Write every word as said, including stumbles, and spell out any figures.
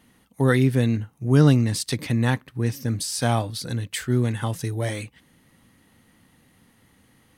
or even willingness to connect with themselves in a true and healthy way.